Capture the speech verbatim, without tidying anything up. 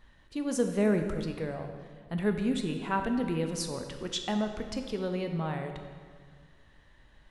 She was a very pretty girl, and her beauty happened to be of a sort which Emma particularly admired.